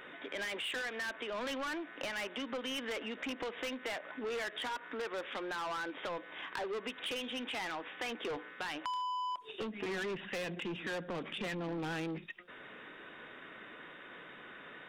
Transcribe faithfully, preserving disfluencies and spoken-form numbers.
and I'm sure I'm not the only one, and I do believe that you people think that we are chopped liver from now on, so I will be changing channels. Thank you. Bye. So very sad to hear about Channel nine.